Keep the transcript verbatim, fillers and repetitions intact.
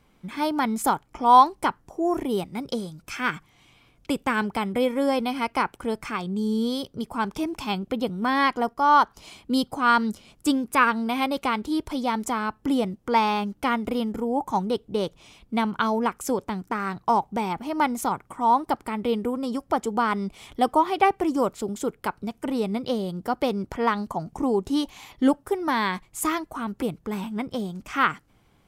ให้มันสอดคล้องกับผู้เรียนนั่นเองค่ะติดตามกันเรื่อยๆนะคะกับเครือข่ายนี้มีความเข้มแข็งเป็นอย่างมากแล้วก็มีความจริงจังนะคะในการที่พยายามจะเปลี่ยนแปลงการเรียนรู้ของเด็กๆนำเอาหลักสูตรต่างๆออกแบบให้มันสอดคล้องกับการเรียนรู้ในยุคปัจจุบันแล้วก็ให้ได้ประโยชน์สูงสุดกับนักเรียนนั่นเองก็เป็นพลังของครูที่ลุกขึ้นมาสร้างความเปลี่ยนแปลงนั่นเองค่ะ